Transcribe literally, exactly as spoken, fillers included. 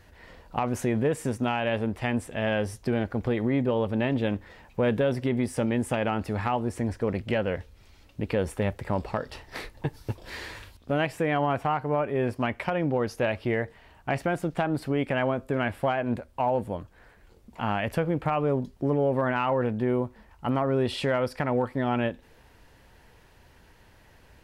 Obviously, this is not as intense as doing a complete rebuild of an engine, but it does give you some insight onto how these things go together, because they have to come apart. The next thing I want to talk about is my cutting board stack here. I spent some time this week and I went through and I flattened all of them. Uh, it took me probably a little over an hour to do. I'm not really sure. I was kind of working on it